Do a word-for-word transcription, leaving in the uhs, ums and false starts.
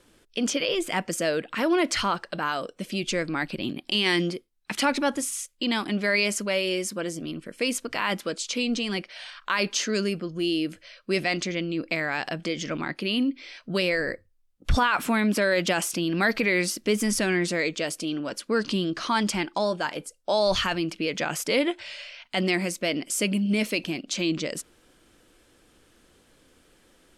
In today's episode, I want to talk about the future of marketing. And I've talked about this, you know, in various ways. What does it mean for Facebook ads? What's changing? Like, I truly believe we've entered a new era of digital marketing where platforms are adjusting, marketers, business owners are adjusting what's working, content, all of that. It's all having to be adjusted. And there has been significant changes.